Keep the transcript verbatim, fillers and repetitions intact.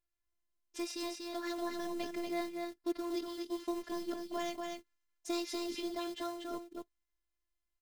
这些都和我们每个人不同的衣服风格有关，在这一群当中，